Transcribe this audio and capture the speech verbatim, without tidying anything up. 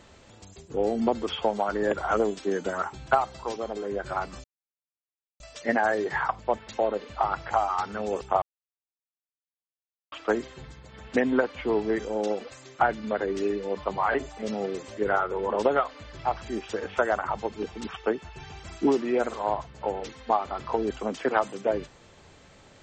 oo ummadda Soomaaliyeed cadowgeeda qaabkoodana la yaqaan in ay xabad qori ah ka nin wata nin la joogay oo aad marayay oo damcay inuu yiraahdo waradaga afkiisa isagana xabad uu ku dhuftay wiil yar oo baaqan kow iyo toban jir hadda day